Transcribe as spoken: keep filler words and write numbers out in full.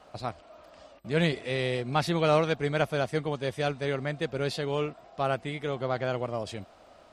Pasar. Diony, eh, máximo goleador de Primera Federación, como te decía anteriormente, pero ese gol para ti creo que va a quedar guardado siempre.